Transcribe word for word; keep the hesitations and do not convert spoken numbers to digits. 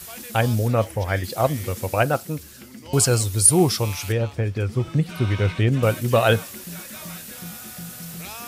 einen Monat vor Heiligabend oder vor Weihnachten, wo es ja sowieso schon schwer fällt, der Sucht nicht zu widerstehen, weil überall